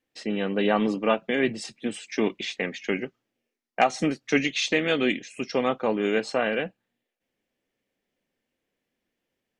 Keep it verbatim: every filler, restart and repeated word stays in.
yanında yalnız bırakmıyor ve disiplin suçu işlemiş çocuk. Aslında çocuk işlemiyor da suç ona kalıyor vesaire.